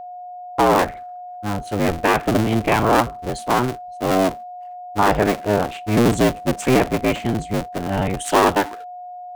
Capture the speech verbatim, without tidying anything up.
Alright, uh, so we're back to the main camera, this one. So now I have uh, used it with three applications. You, uh, you saw that